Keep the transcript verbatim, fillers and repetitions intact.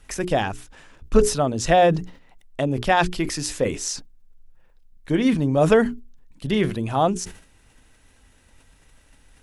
the calf, puts it on his head, and the calf kicks his face. "Good evening, Mother." "Good evening, Hans."